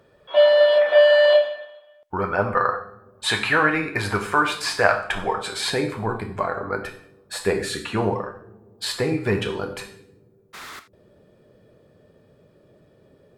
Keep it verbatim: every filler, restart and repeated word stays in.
Remember, security is the first step towards a safe work environment. Stay secure. Stay vigilant.